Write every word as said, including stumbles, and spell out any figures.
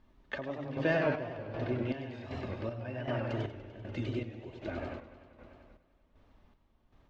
Cafodd nifer o driniaeth a problemau anadlu yn dilyn y gwrthdaro.